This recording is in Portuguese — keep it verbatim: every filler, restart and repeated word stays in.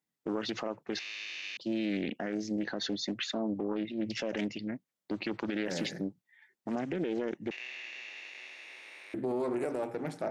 eu gosto de falar com pessoas que as indicações sempre são boas e diferentes, né? Do que eu poderia assistir. É. Mas beleza. Boa, obrigado. Até mais tarde.